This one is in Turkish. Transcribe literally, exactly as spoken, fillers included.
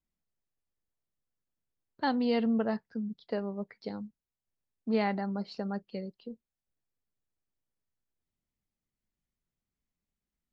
Ben bir yarım bıraktığım bir kitaba bakacağım. Bir yerden başlamak gerekiyor.